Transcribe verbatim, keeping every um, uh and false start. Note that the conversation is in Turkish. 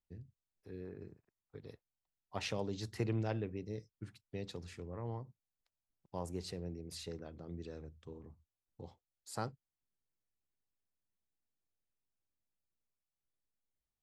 E, Böyle aşağılayıcı terimlerle beni ürkütmeye çalışıyorlar ama vazgeçemediğimiz şeylerden biri, evet, doğru. Oh. Sen?